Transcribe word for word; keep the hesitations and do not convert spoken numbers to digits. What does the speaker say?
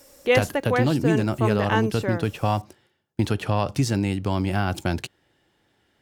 Guess tehát, the tehát minden, minden aludt, mint hogyha, mint hogyha tizennégyben, ami átment